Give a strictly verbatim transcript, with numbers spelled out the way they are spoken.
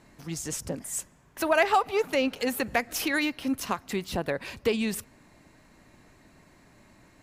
resistance. So what I hope you think is that bacteria can talk to each other. They use